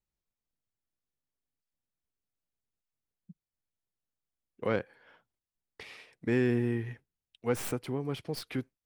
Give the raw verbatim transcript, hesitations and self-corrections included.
Ouais. Mais ouais, c'est ça, tu vois, moi je pense que